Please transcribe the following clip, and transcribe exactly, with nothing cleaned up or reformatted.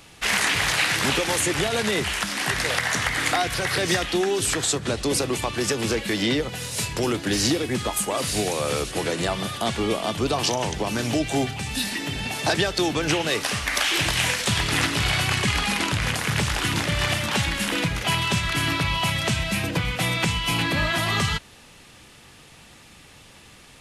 Vous commencez bien l'année. À très très bientôt sur ce plateau, ça nous fera plaisir de vous accueillir pour le plaisir et puis parfois pour, euh, pour gagner un, un peu, un peu d'argent, voire même beaucoup. À bientôt, bonne journée.